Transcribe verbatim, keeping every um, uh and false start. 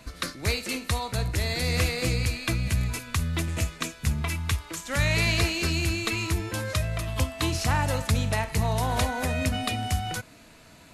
waiting for the day. Strange, he shadows me back home.